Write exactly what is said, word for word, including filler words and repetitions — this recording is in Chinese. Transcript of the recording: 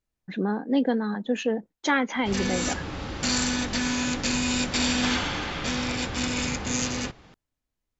什么那个呢？就是榨菜一类的。